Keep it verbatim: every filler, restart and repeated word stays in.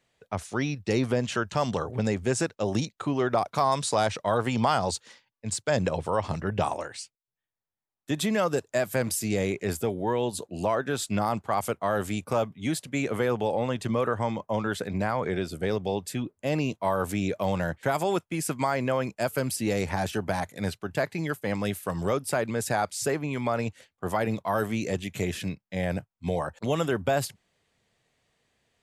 a free Dayventure tumbler when they visit elitecooler.com slash RV miles and spend over one hundred dollars. Did you know that F M C A is the world's largest nonprofit R V club? Used to be available only to motorhome owners, and now it is available to any R V owner. Travel with peace of mind knowing F M C A has your back and is protecting your family from roadside mishaps, saving you money, providing R V education, and more. One of their best